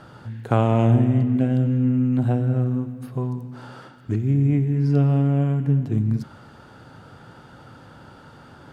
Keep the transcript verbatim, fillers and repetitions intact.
kind and helpful, these are the things